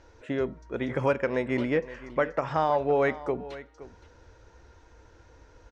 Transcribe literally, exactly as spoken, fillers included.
recover करने के लिए, बट हाँ वो एक